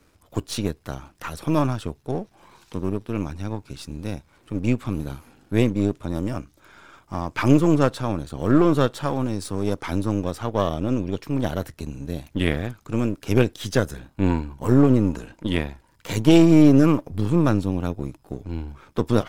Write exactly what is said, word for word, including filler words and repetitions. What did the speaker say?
고치겠다 다 선언하셨고 또 노력들을 많이 하고 계신데 좀 미흡합니다. 왜 미흡하냐면 아, 방송사 차원에서 언론사 차원에서의 반성과 사과는 우리가 충분히 알아듣겠는데 예. 그러면 개별 기자들, 음. 언론인들 예. 개개인은 무슨 반성을 하고 있고 음. 또